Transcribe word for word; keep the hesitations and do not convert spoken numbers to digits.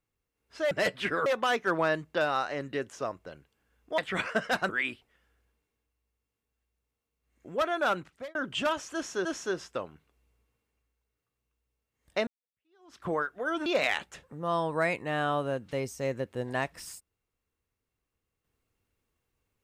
Say that you're a biker went uh, and did something. What What an unfair justice system. And the appeals court, where are they at? Well, right now that they say that the next